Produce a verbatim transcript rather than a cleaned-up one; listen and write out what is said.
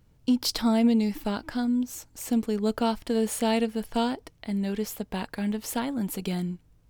Each time a new thought comes, simply look off to the side of the thought and notice the background of silence again.